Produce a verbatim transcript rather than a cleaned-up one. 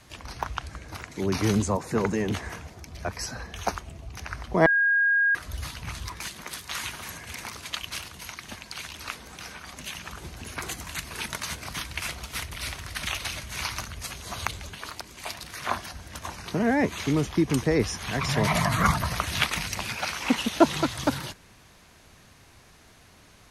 The lagoon's all filled in. Ducks. All right, Timo's keeping pace. Excellent.